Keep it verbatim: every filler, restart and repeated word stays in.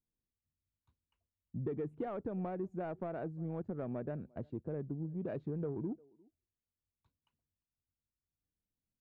Da gaske a watan Maris za a fara azumin watan Ramadan a shekarar dubu biyu da ashirin da hudu?